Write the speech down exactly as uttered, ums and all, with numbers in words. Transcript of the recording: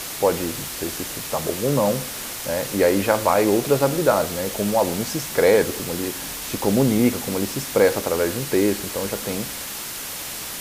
pode ser se está bom ou não, né? E aí já vai outras habilidades, né? Como o aluno se escreve, como ele se comunica, como ele se expressa através de um texto, então já tem